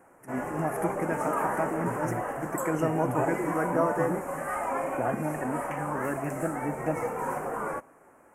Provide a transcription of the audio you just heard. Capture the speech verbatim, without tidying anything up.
بيكون مفتوح كده الفتحه بتاعته وانت ماسك بنت كده زي المطوه كده ترجعها تاني لحد ما انا كان نفسي هنا صغير جدا جدا.